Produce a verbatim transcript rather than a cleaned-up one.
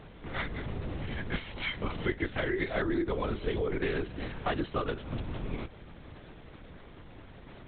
Because I, I really don't want to say what it is. I just thought that